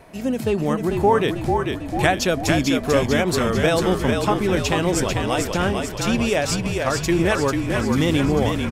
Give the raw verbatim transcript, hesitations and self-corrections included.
even if they weren't recorded. Catch-up T V programs are available from popular channels like Lifetime, T B S, Cartoon Network, and many more.